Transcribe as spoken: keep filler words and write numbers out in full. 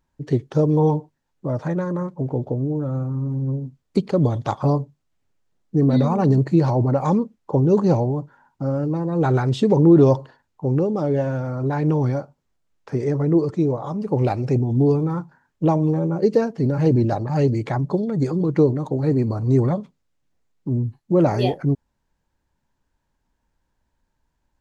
thịt thơm ngon, và thấy nó nó cũng cũng cũng ờ, ít cái bệnh tật hơn. Nhưng mà đó là Ừ. những khí hậu mà nó ấm, còn nếu khí hậu ờ, nó nó là lạnh xíu vẫn nuôi được. Còn nếu mà gà lai nồi á thì em phải nuôi ở khi mà ấm, chứ còn lạnh thì mùa mưa nó lông nó, nó ít á thì nó hay bị lạnh, nó hay bị cảm cúm, nó dị ứng môi trường, nó cũng hay bị bệnh nhiều lắm. Ừ. Với lại Dạ. anh